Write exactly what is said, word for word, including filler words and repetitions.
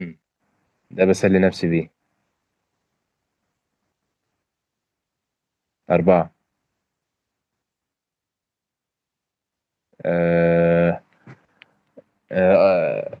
إمم. ده باسلّي نفسي بيه. أربعة. آآ آآ